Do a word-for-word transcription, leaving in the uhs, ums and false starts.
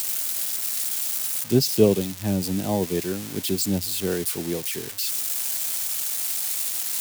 This building has an elevator which is necessary for wheelchairs.